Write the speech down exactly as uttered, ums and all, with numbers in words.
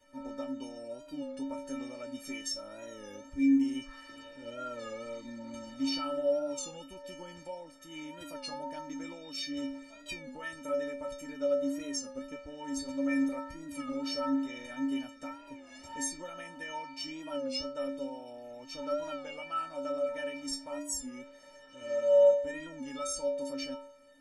un po' dando tutto, partendo dalla difesa, eh. quindi ehm, diciamo sono tutti coinvolti, noi facciamo cambi veloci, chiunque entra deve partire dalla difesa perché poi secondo me entra più in fiducia anche, anche in attacco, e sicuramente oggi Ivan ci ha dato, ci ha dato una bella mano ad allargare gli spazi eh, per i lunghi là sotto facendo